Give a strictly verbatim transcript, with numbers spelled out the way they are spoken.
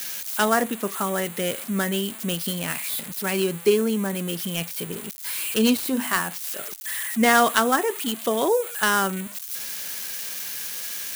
A lot of people call it the money-making actions, right? Your daily money-making activities. And you should have those. Now, a lot of people, um,